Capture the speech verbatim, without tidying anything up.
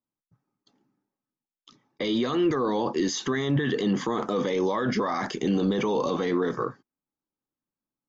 A young girl is stranded in front of a large rock in the middle of a river.